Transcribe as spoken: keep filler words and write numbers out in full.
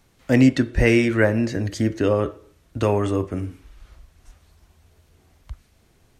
I need to pay rent and keep the doors open.